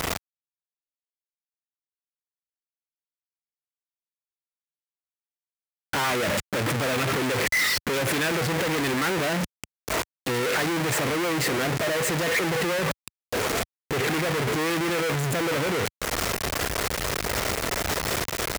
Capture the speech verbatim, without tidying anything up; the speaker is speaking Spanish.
Ah, ya, para no entender. Pero al final resulta que en el manga eh, hay un desarrollo adicional para ese Jack investigador. Te explica por qué viene representando los héroes.